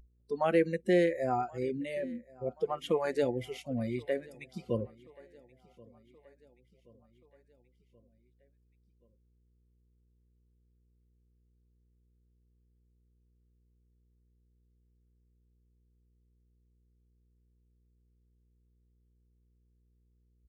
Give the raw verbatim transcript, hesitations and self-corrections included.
তোমার এমনিতে আহ, এমনি বর্তমান সময়ে যে অবসর সময় এই টাইমে তুমি কি করো?